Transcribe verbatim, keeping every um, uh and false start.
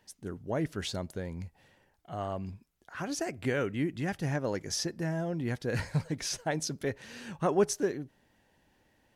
their wife or something. Um, how does that go? Do you do you have to have a, like a sit down? Do you have to like sign some? What's the